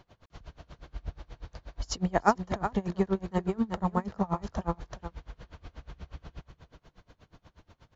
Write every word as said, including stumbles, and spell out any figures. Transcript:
Семья автора реагирует на мемы про Майкла автора.